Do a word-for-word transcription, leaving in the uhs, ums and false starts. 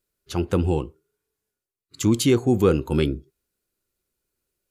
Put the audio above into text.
trong tâm hồn. Chú chia khu vườn của mình